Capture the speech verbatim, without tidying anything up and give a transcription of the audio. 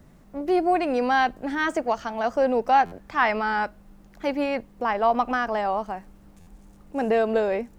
พี่พูดอย่างนี้มาห้าสิบกว่าครั้งแล้วคือหนูก็ถ่ายมาให้พี่หลายรอบมากๆแล้วอะค่ะเหมือนเดิมเลย